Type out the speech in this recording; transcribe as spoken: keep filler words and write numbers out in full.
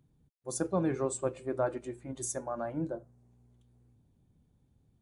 Você planejou sua atividade de fim de semana ainda?